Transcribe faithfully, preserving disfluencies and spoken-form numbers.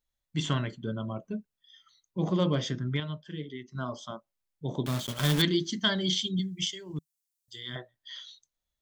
Bir sonraki dönem artık. Okula başladım. Bir yandan tır ehliyetini alsam okuldan sonra. Hani böyle iki tane işin gibi bir şey olur bence yani.